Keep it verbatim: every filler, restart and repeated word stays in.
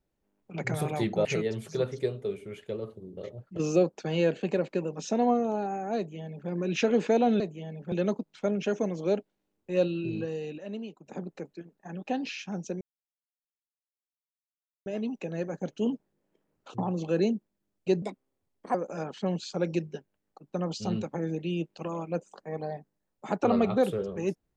لكن انا لو مصيبة، هي كونشنت المشكلة بالظبط. فيك انت مش مشكلة في ال... بالظبط، ما هي الفكره في كده. بس انا ما عادي يعني، فاهم الشغف فعلا عادي يعني. فاللي انا كنت فعلا شايفه وانا صغير هي ال- مم. الانمي. كنت احب الكرتون يعني، ما كانش هنسميه انمي، كان هيبقى كرتون واحنا صغيرين جدا. بحب افلام المسلسلات جدا. كنت انا بستمتع مم. بحاجه زي دي بطريقه لا تتخيلها يعني. وحتى انا لما العكس. كبرت بقيت